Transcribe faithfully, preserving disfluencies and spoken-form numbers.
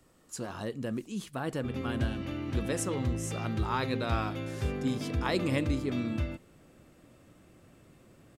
zu erhalten, damit ich weiter mit meiner Gewässerungsanlage da, die ich eigenhändig im